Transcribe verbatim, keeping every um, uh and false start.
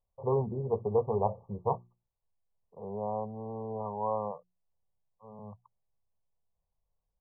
دوري انجليزي بس دلوقتي ما بيلعبش فيه صح؟ يعني هو. مم.